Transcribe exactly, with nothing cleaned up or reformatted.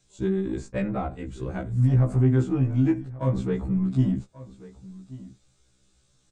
standard episode her. Vi har forviklet os ud i en lidt åndssvag kronologi.